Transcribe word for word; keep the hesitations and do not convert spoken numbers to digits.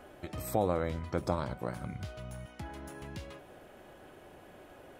following the diagram.